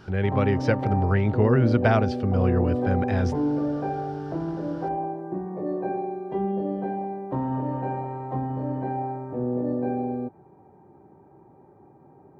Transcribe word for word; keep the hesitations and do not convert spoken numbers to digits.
And anybody except for the Marine Corps who's about as familiar with them as...